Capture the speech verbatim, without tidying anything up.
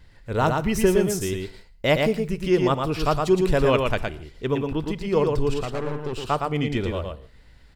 Rugby সেভেন্সে এক এক দিকে মাত্র সাতজন খেলোয়াড় থাকে এবং প্রতিটি অর্ধ সাধারণত সাত মিনিটের হয়।